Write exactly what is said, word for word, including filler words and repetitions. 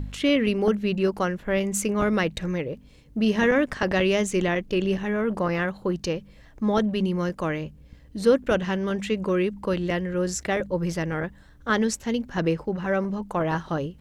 প্ৰধানমন্ত্ৰীয়ে remote video কনফাৰেন্সিঙৰ মাধ্যমেৰে বিহাৰৰ খাগাৰিয়া জিলাৰ তেলিহাৰৰ গঁঞাৰ সৈতে মত বিনিময় কৰে, য'ত প্ৰধানমন্ত্ৰী গৰীব কল্যাণ ৰোজগাৰ অভিযানৰ আনুষ্ঠানিকভাৱে শুভাৰম্ভ কৰা হয়।